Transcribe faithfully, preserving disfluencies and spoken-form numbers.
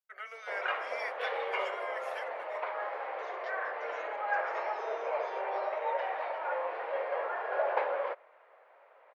No lo derretí, está como lleno de gérmenes.